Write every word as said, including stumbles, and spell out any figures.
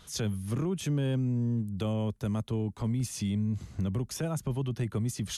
Wróćmy do tematu komisji. No, Bruksela z powodu tej komisji